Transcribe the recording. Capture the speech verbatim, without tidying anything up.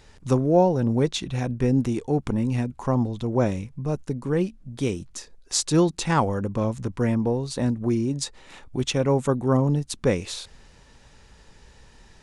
The wall in which it had been the opening had crumbled away, but the great gate still towered above the brambles and weeds which had overgrown its base.